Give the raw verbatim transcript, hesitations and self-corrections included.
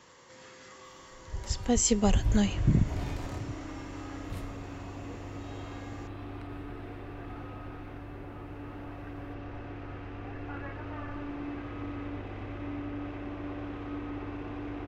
Спасибо, родной.